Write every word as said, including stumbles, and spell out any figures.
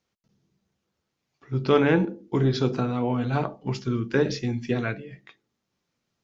Plutonen ur izotza dagoela uste dute zientzialariek.